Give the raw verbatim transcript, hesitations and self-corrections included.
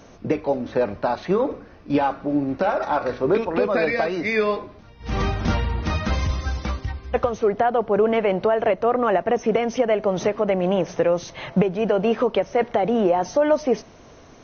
de concertación y apuntar a resolver el problema del país. Guido. Consultado por un eventual retorno a la presidencia del Consejo de Ministros, Bellido dijo que aceptaría solo si